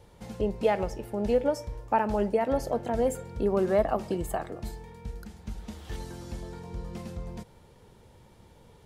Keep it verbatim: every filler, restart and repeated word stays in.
limpiarlos y fundirlos para moldearlos otra vez y volver a utilizarlos.